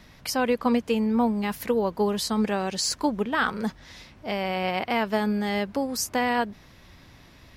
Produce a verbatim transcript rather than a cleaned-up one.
Så har det kommit in många frågor som rör skolan, eh, även bostad.